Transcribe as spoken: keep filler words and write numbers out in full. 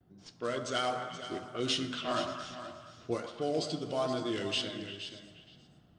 and spreads out with ocean current, where it falls to the bottom of the ocean